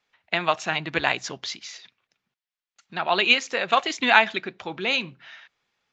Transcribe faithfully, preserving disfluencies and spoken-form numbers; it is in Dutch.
En wat zijn de beleidsopties? Nou, allereerst, uh, wat is nu eigenlijk het probleem?